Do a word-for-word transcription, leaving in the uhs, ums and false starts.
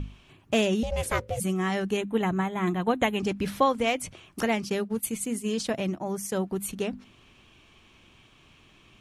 Eh yini sabhizi ngayo ke kulamalanga kodwa ke nje before that ngicela nje ukuthi sizisho and also ukuthi ke